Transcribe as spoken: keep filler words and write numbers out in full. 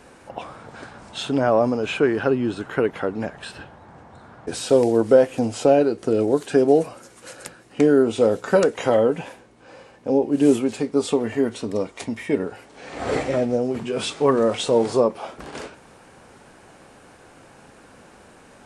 So now I'm going to show you how to use the credit card next. So we're back inside at the work table. Here's our credit card, and what we do is we take this over here to the computer, and then we just order ourselves up